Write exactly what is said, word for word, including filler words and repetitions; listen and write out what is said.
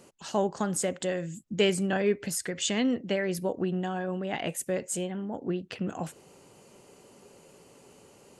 whole concept of there's no prescription, there is what we know and we are experts in and what we can offer